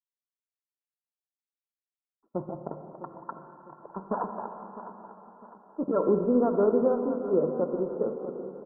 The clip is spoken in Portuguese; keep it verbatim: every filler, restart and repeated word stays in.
Não, Os Vingadores eu assisti, acho que é por isso que eu sei.